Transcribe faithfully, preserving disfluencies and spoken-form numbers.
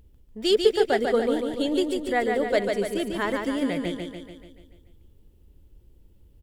దీపిక పదుకొనె హిందీ చిత్రాలలో పనిచేసే భారతీయ నటి.